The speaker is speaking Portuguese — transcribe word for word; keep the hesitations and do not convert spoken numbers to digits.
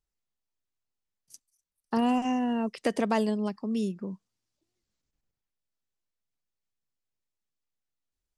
Ah, o que tá trabalhando lá comigo.